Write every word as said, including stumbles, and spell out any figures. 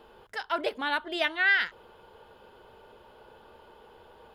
ก็เอาเด็กมารับเลี้ยงอ่ะ